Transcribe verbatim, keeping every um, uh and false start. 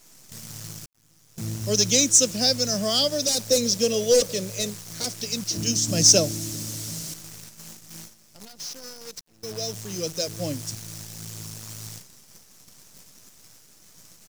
or the gates of heaven, or however that thing's going to look, and, and have to introduce myself. I'm not sure it's going to go well for you at that point.